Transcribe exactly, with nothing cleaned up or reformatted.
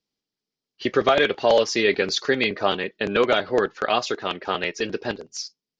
He provided a policy against Crimean Khanate and Nogai Horde for Astrakhan Khanate's independence.